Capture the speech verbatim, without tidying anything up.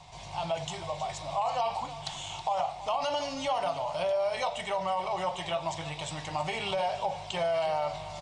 Nej men gud vad bajsnödig. Ja, ja, skit. Ja, ja. ja nej, men gör det då. Jag tycker om öl och jag tycker att man ska dricka så mycket man vill. Och